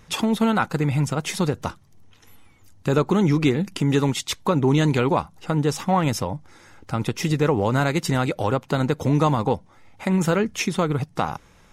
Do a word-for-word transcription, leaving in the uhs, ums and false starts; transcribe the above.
청소년 아카데미 행사가 취소됐다. 대덕구는 육 일 김재동 씨 측과 논의한 결과 현재 상황에서 당초 취지대로 원활하게 진행하기 어렵다는 데 공감하고 행사를 취소하기로 했다.